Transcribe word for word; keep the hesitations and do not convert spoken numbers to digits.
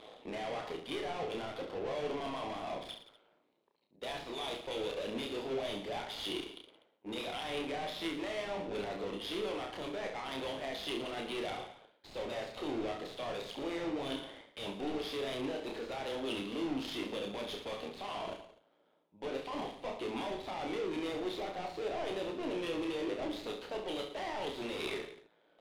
Now I could get out and I could parole to my mama house. That's life for a nigga who ain't got shit. Nigga, I ain't got shit now. When I go to jail and I come back, I ain't gonna have shit when I get out. So that's cool. I can start at square one, and bullshit ain't nothing because I didn't really lose shit but a bunch of fucking time. But if I'm a fucking multi-millionaire, which like I said, I ain't never been a millionaire, nigga, I'm just a couple of thousandaire.